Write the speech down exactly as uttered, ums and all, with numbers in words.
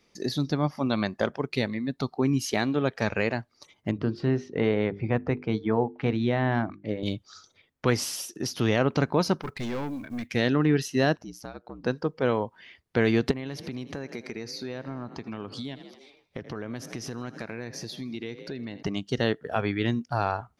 Es un tema fundamental porque a mí me tocó iniciando la carrera. Entonces, eh, fíjate que yo quería, eh, pues, estudiar otra cosa porque yo me me quedé en la universidad y estaba contento, pero, pero yo tenía la espinita de que quería estudiar nanotecnología. El problema es que esa era una carrera de acceso indirecto y me tenía que ir a, a vivir en, a,